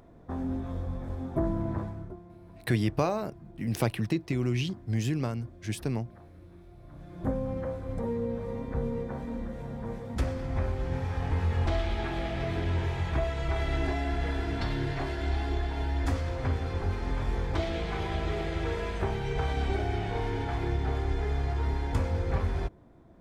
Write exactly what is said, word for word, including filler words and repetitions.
Qu'il n'y ait pas une faculté de théologie musulmane, justement.